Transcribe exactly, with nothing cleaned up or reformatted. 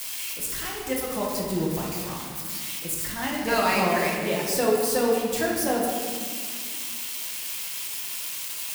It's kind of difficult to do a bike run. It's kind of difficult. Oh, I agree. Yeah, so, so in terms of